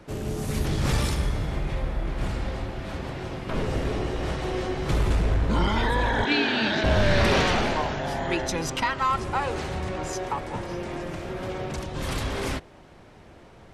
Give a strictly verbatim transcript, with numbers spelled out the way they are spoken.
Creatures cannot hope to stop us.